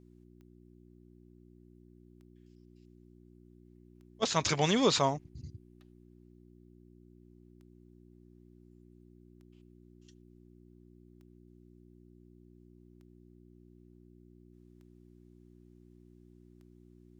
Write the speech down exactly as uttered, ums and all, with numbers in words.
Ouais, c'est un très bon niveau ça. Hein.